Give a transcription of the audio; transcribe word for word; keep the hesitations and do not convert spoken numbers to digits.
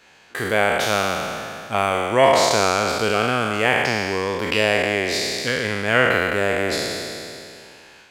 About uh, uh, rock stars, but I know in the acting world the gag is, in America the gag is